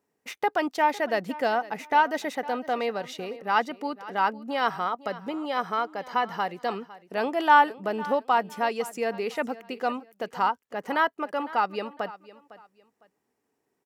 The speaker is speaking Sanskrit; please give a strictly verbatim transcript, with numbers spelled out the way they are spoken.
अष्टपञ्चाशदधिक अष्टादशशतं तमे वर्षे राजपूत राज्ञ्याः पद्मिन्याः कथाधारितं रङ्गलाल बन्द्योपाध्यायस्य देशभक्तिकं तथा कथनात्मकं काव्यं पद्मिनी